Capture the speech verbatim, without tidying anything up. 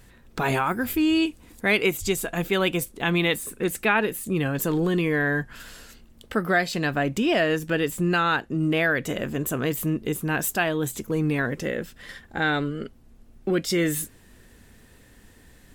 biography, right? It's just, I feel like it's, I mean, it's, it's got its, you know, it's a linear progression of ideas, but it's not narrative in some, it's, it's not stylistically narrative, um, which is,